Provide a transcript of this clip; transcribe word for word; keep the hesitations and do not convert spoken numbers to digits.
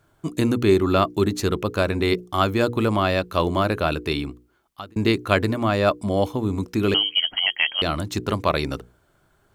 എന്നു പേരുള്ള ഒരു ചെറുപ്പക്കാരന്റെ അവ്യാകുലമായ കൗമാരകാലത്തെയും അതിന്റെ കഠിനമായ മോഹവിമുക്തികളെയുമാണ് ചിത്രം പറയുന്നത്.